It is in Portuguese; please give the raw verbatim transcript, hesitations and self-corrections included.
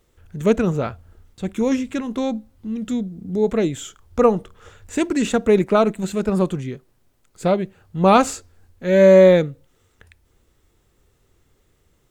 A gente vai transar. Só que hoje que eu não tô muito boa pra isso. Pronto. Sempre deixar pra ele claro que você vai transar outro dia. Sabe? Mas, é...